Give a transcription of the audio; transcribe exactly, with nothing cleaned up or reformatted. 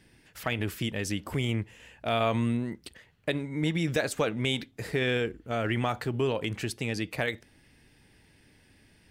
find her feet as a queen. Um, and maybe that's what made her uh, remarkable or interesting as a character.